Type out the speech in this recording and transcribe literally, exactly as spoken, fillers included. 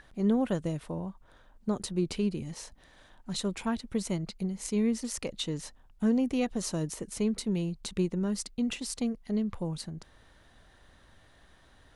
In order, therefore, not to be tedious, I shall try to present in a series of sketches only the episodes that seem to me to be the most interesting and important.